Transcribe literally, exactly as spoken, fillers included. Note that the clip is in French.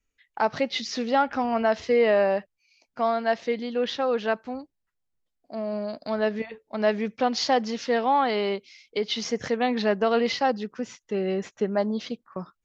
Après, tu te souviens quand on a fait, euh, quand on a fait l'île aux chats au Japon, on, on a vu, on a vu plein de chats différents et, et tu sais très bien que j'adore les chats. Du coup, c'était, c'était magnifique, quoi.